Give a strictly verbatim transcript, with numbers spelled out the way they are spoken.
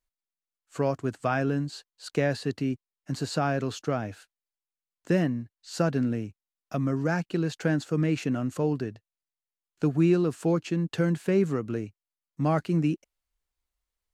fraught with violence, scarcity, and societal strife. Then, suddenly, a miraculous transformation unfolded. The wheel of fortune turned favorably, marking the